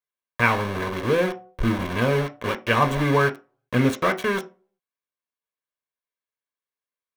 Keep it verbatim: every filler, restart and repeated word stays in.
how and where we live, who we know, what jobs we work, and the structures